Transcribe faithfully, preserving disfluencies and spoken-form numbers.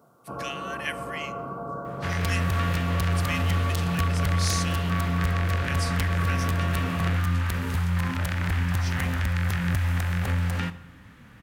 God, every human that's made in your image and likeness, every soul that's here present. Strength.